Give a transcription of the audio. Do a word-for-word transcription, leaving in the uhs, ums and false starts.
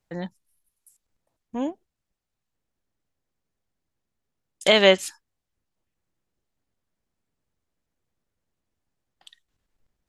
Hı? Evet.